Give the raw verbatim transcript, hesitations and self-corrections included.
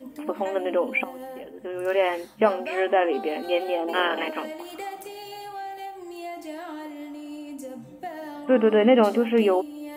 普通的那种烧茄子，就有点酱汁在里边，黏黏的那种。对对对，那种就是有